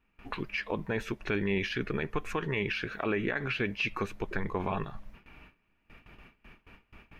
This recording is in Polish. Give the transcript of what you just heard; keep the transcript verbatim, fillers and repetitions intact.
uczuć, od najsubtelniejszych do najpotworniejszych, ale jakże dziko spotęgowana.